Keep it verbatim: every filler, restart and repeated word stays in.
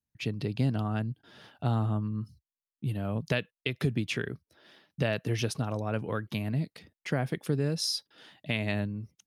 and dig in on, um, you know, that it could be true that there's just not a lot of organic traffic for this. And